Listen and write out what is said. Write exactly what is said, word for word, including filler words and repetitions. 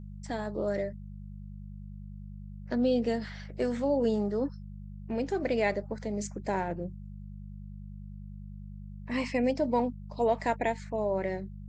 Tá, agora. Amiga, eu vou indo. Muito obrigada por ter me escutado. Ai, foi muito bom colocar pra fora.